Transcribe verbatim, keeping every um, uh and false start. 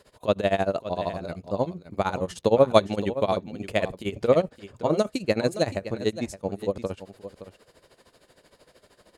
akad el a, nem tudom, várostól, vagy mondjuk a kertjétől, annak igen, ez lehet, hogy egy diszkomfortos.